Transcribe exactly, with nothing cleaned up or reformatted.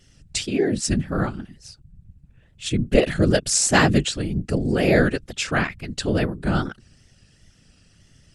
tears in her eyes. She bit her lips savagely and glared at the track until they were gone.